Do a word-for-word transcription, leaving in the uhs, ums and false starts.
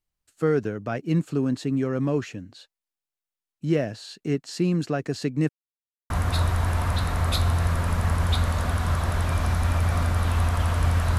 further by influencing your emotions. Yes, it seems like a significant